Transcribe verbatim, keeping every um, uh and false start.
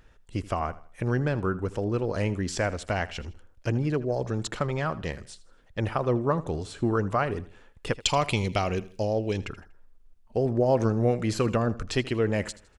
he thought, and remembered with a little angry satisfaction Anita Waldron's coming out dance, and how the Runkles who were invited kept talking about it all winter. Old Waldron won't be so darn particular next